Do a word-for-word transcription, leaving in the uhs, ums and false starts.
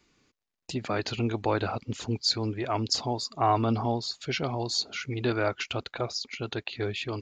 Die weiteren Gebäude hatten Funktionen wie Amtshaus, Armenhaus, Fischerhaus, Schmiedewerkstatt, Gaststätte, Kirche und